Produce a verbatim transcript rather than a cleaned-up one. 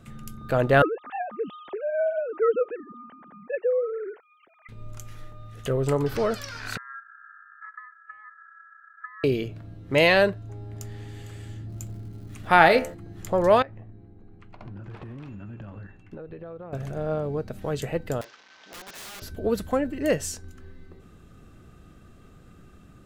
Gone down. The door wasn't open before. So hey, man. Hi. All right. Another day, another dollar. Another day, dollar, dollar. Uh, what the? Why is your head gone? What was the point of this?